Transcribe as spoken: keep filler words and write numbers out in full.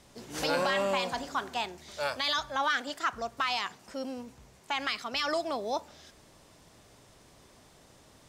ไปอยู่บ้านแฟนเขาที่ขอนแก่นในระหว่างที่ขับรถไปอ่ะคือแฟนใหม่เขาไม่เอาลูกหนู